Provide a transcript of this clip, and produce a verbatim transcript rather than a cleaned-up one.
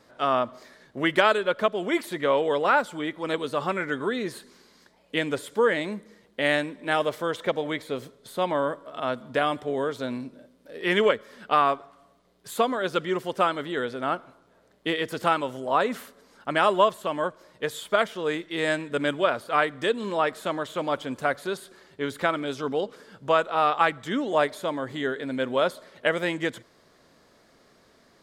Uh, we got it a couple weeks ago, or last week, when it was one hundred degrees in the spring, and now the first couple of weeks of summer, uh, downpours. And anyway, uh, summer is a beautiful time of year, is it not? It's a time of life. I mean, I love summer, especially in the Midwest. I didn't like summer so much in Texas. It was kind of miserable. But uh, I do like summer here in the Midwest. Everything gets